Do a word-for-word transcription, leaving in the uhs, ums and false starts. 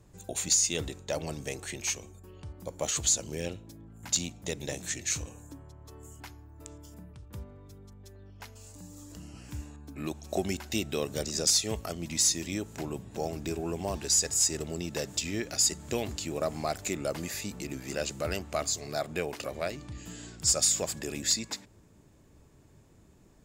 officiel de Tangwan Benkuncho, Papa Choup Samuel, dit Tendang Kuncho. Le comité d'organisation a mis du sérieux pour le bon déroulement de cette cérémonie d'adieu à cet homme qui aura marqué la Mifi et le village Balin par son ardeur au travail, sa soif de réussite